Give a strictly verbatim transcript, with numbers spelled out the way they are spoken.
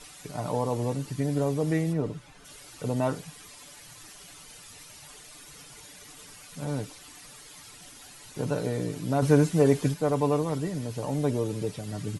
Yani o arabaların tipini biraz da beğeniyorum. Ya da mer evet. Ya da e, Mercedes'in de elektrikli arabaları var değil mi? Mesela onu da gördüm geçenlerde.